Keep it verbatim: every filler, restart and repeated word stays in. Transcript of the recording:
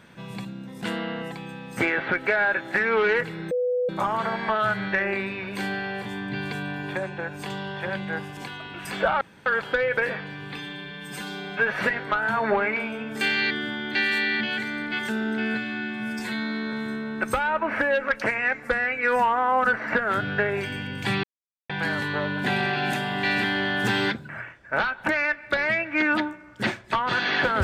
Guess we gotta do it on a Monday. Tender, tender. Sorry, baby, this ain't my way. The Bible says I can't bang you on a Sunday. I can't bang you